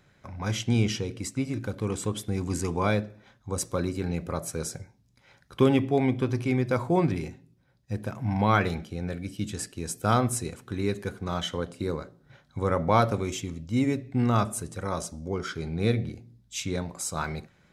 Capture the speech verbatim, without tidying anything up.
мощнейший окислитель, который, собственно, и вызывает воспалительные процессы. Кто не помнит, кто такие митохондрии? Это маленькие энергетические станции в клетках нашего тела, вырабатывающие в девятнадцать раз больше энергии, чем сами.